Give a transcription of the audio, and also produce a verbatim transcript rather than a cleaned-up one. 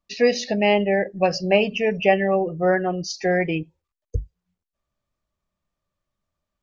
His first commander was Major General Vernon Sturdee.